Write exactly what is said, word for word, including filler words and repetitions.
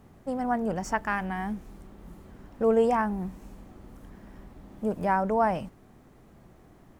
นี่มันวันหยุดราชการนะรู้หรือยังหยุดยาวด้วย